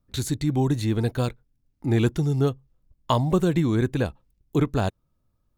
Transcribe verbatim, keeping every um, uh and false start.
electricity board ജീവനക്കാർ നിലത്തുനിന്ന് അമ്പത് അടി ഉയരത്തിലാ ഒരു പ്ലാറ്റ്